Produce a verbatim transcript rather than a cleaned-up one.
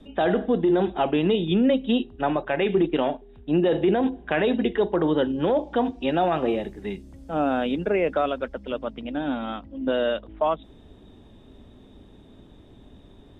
தடுப்பு தினம் அப்படின்னு இன்னைக்கு நம்ம கடைபிடிக்கிறோம். இந்த தினம் கடைபிடிக்கப்படுவதன் நோக்கம் என்னவாங்கய்யா இருக்குது? இன்றைய காலகட்டத்தில் பார்த்தீங்கன்னா இந்த ஃபாஸ்ட்